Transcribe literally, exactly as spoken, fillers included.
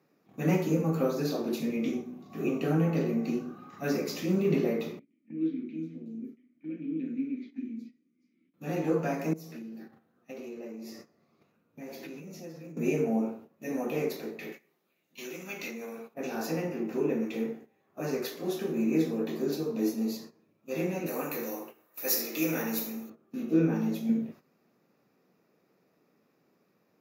When I came across this opportunity to intern at L and T, I was extremely delighted and was looking forward to a new learning experience. When I look back and speak, I realize my experience has been way more than what I expected. During my tenure at Larsen and Toubro Limited, I was exposed to various verticals of business wherein I learned about facility management, people management,